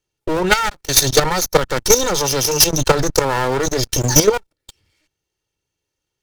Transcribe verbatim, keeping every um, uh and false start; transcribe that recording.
Una que se llama Astracaquín, Asociación Sindical de Trabajadores del Quindío,